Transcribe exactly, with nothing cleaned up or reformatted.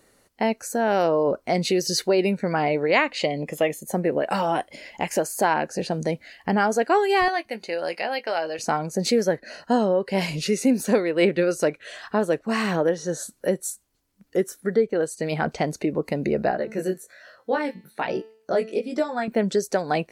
X O. And she was just waiting for my reaction. Because like I said, some people are like, oh, X O sucks or something. And I was like, oh yeah, I like them too. Like I like a lot of their songs. And she was like, oh, okay. She seemed so relieved. It was like, I was like, wow, there's just, it's, it's ridiculous to me how tense people can be about it. Because it's, why fight? Like if you don't like them, just don't like